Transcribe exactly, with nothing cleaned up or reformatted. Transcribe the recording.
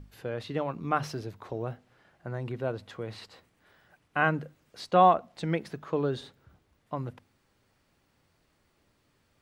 first. You don't want masses of colour, and then give that a twist. And start to mix the colours on the